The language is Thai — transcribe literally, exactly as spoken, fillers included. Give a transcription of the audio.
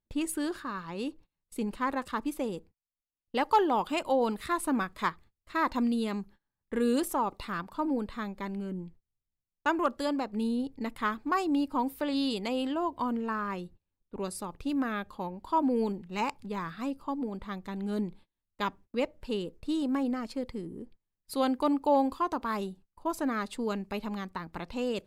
ที่ซื้อขายสินค้าราคาพิเศษแล้วก็หลอกให้โอนค่าสมัครค่ะค่าธรรมเนียมหรือสอบถามข้อมูลทางการเงินตำรวจเตือนแบบนี้นะคะไม่มีของฟรีในโลกออนไลน์ตรวจสอบที่มาของข้อมูลและอย่าให้ข้อมูลทางการเงินกับเว็บเพจที่ไม่น่าเชื่อถือส่วนกลโกงข้อต่อไปโฆษณาชวนไปทำงานต่างประเทศ